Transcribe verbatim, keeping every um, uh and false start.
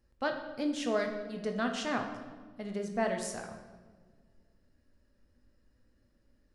But, in short, you did not shout, and it is better so.